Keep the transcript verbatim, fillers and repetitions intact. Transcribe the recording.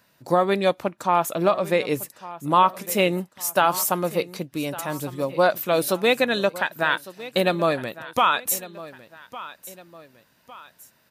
growing your podcast. A lot of it is marketing stuff. Some of it could be in terms of your workflow. So we're going to look at that in a moment. But